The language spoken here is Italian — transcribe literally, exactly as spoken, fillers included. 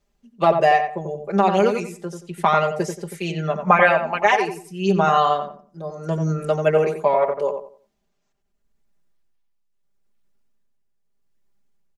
Vabbè, comunque, no, non l'ho visto Schifano questo film. Maga- magari sì, ma non, non- non me lo ricordo.